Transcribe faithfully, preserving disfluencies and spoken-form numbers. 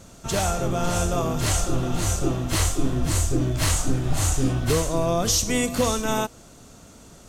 کربلا دعاش میکنم